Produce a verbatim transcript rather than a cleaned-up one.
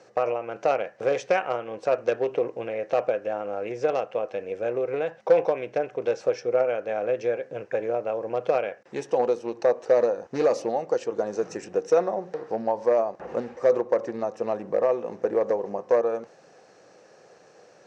parlamentare. Veștea a anunțat debutul unei etape de analiză la toate nivelurile, concomitent cu desfășurarea de alegeri în perioada următoare. Este un rezultat care ni-l asumăm ca și organizație județeană. Vom avea în cadrul Partidului Național Liberal în perioada următoare